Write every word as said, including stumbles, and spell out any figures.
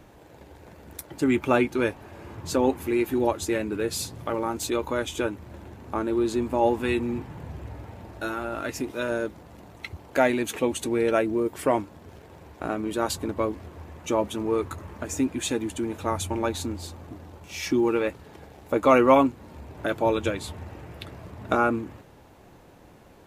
to reply to it. So hopefully if you watch the end of this, I will answer your question. And it was involving, uh, I think the guy lives close to where I work from. Um, he was asking about jobs and work. I think you said he was doing a class one licence. I'm sure of it. If I got it wrong, I apologise. Um,